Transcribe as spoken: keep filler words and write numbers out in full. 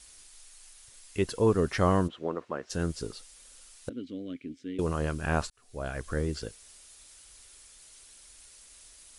Its odor charms one of my senses. That is all I can say when I am asked why I praise it.